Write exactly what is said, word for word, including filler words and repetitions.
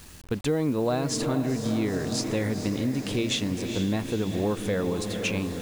But during the last hundred years, there had been indications that the method of warfare was to change.